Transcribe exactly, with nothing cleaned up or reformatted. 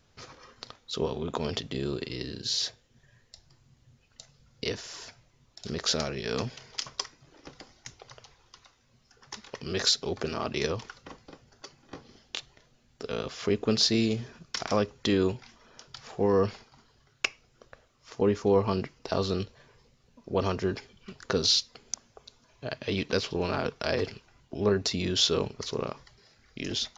So what we're going to do is if mix audio, mix open audio, the frequency I like to do for forty-four thousand one hundred because I, I, that's the one I, I learned to use, so that's what I'll use.